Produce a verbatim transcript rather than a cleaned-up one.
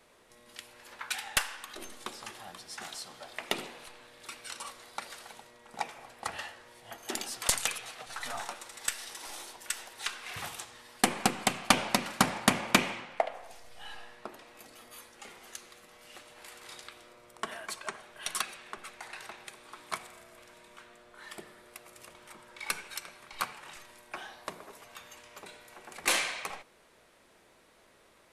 Sometimes it's not so bad. Go. That's better.